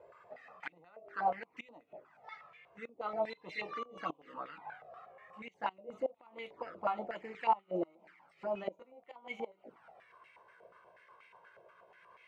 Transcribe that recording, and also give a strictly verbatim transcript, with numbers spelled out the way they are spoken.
ह्या कारण तीन आहेत. तीन कारण मी कशी आहेत सांगतो तुम्हाला की सांगलीचे पाणी पाणी पातळी का आलेलं आहे तर नैसर्गिक कारणाची आहेत.